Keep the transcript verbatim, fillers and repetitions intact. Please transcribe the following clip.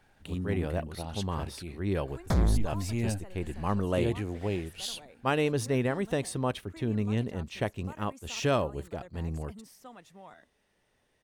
Game Radio. That was Tomas Rio with new stuff, Sophisticated Marmalade. The Edge of Waves. My name is Nate Emery. Thanks so much for tuning in and checking out the show. We've got many more. T- so much more.